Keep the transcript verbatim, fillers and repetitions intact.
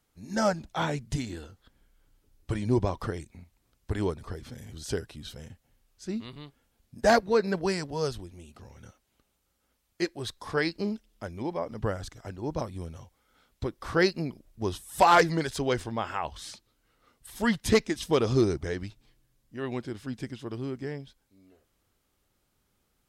None idea. But he knew about Creighton. But he wasn't a Creighton fan. He was a Syracuse fan. See? Mm-hmm. That wasn't the way it was with me growing up. It was Creighton. I knew about Nebraska. I knew about U N O. But Creighton was five minutes away from my house. Free tickets for the hood, baby. You ever went to the free tickets for the hood games? No.